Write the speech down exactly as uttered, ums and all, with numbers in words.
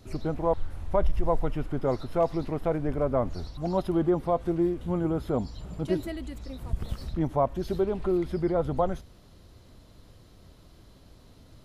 Pentru a face ceva cu acest spital, că se află într-o stare degradantă. Nu o să vedem faptele, nu le lăsăm. Ce înțelegeți prin fapte? Prin fapte să vedem că se birează bani.